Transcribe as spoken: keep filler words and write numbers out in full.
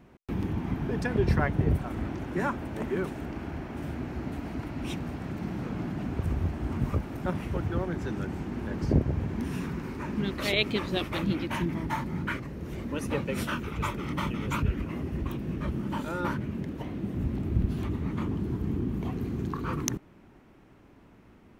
They tend to track the economy. Yeah, they do. Oh, look, Norman's in the mix. No, Kayak gives up when he gets involved. Once they get big enough, they just do this big enough. Uh,